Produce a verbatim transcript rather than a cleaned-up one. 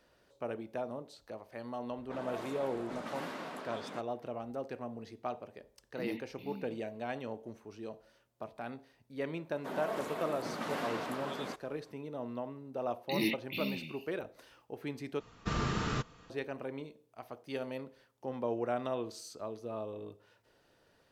per evitar doncs, que agafem el nom d'una masia o una font que està a l'altra banda del terme municipal, perquè creiem que això portaria engany o confusió. Per tant, hi hem intentat que tots els noms dels carrers tinguin el nom de la font, per exemple, més propera. O fins i tot a Can Remi, efectivament, com veuran els, els del...